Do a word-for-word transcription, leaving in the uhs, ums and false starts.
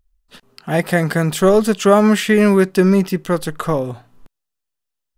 I can control the drum machine with the M I D I protocol.